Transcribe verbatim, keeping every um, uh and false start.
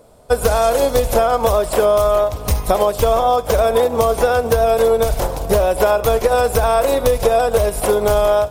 ضرب تماشا تماشا کنین ما زندرونه گذر به گذری به گلستونه